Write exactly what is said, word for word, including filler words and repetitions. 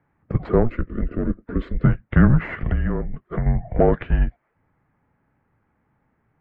The township included present-day Girish, Leon, and Marquis.